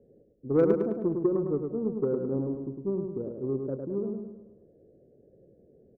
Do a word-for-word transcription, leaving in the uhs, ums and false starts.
Realiza funciones de filtro de beneficencia educativa